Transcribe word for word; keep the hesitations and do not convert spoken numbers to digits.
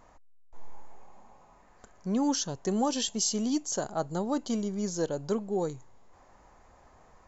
нюша ты можешь веселиться одного телевизора другой